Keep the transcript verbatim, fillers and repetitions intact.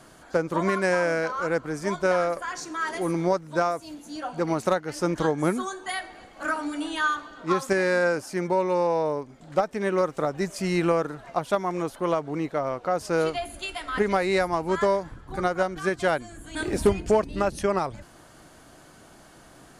Pentru mine reprezintă un mod de a demonstra că sunt român. Este simbolul datinilor, tradițiilor. Așa m-am născut la bunica acasă. Prima ei am avut-o când aveam zece ani. Este un port național.